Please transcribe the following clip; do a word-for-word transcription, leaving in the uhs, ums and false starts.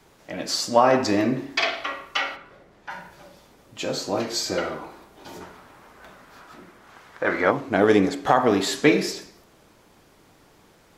and it slides in just like so. There we go. Now everything is properly spaced.